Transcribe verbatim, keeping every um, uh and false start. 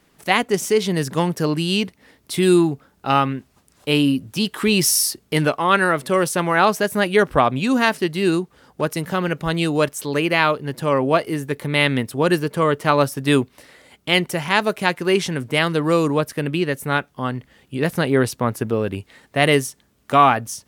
that decision is going to lead to um, a decrease in the honor of Torah somewhere else, that's not your problem. You have to do what's incumbent upon you, what's laid out in the Torah. What is the commandments? What does the Torah tell us to do? And to have a calculation of down the road what's going to be, that's not on you. That's not your responsibility. That is God's.